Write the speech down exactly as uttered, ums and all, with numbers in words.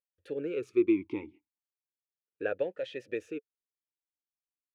Tournée S V B U K. La banque H S B C